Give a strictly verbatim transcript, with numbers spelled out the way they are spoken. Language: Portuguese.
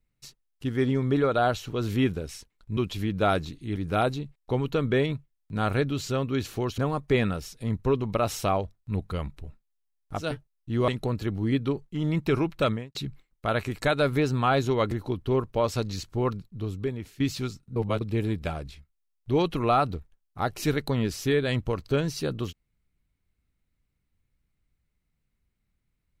que veriam melhorar suas vidas, nutividade e iridade, como também na redução do esforço não apenas em prol do braçal no campo. E o tem contribuído ininterruptamente para que cada vez mais o agricultor possa dispor dos benefícios da modernidade. Do outro lado, há que se reconhecer a importância dos